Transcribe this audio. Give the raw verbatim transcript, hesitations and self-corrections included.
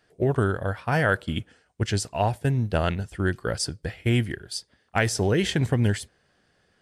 order or hierarchy, which is often done through aggressive behaviors. Isolation from their